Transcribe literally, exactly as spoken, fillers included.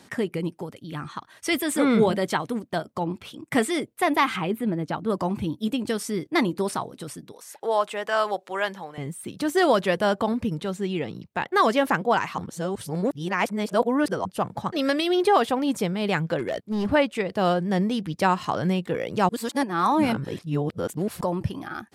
可以跟你过得一样好，所以这是我的角度的公平、嗯、可是站在孩子们的角度的公平一定就是那你多少我就是多少。我觉得我不认同 Nancy， 就是我觉得公平就是一人一半。那我今天反过来好，什么以来那都不是的状况，你们明明就有兄弟姐妹两个人，你会觉得能力比较好的那个人要不是那哪有有的不公平啊？